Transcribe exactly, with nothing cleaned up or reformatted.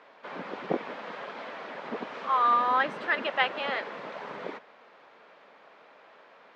Aw, he's trying to get back in.